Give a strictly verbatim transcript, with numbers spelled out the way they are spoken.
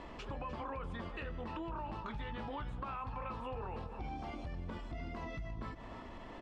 чтобы бросить эту дуру где-нибудь на амбразуру.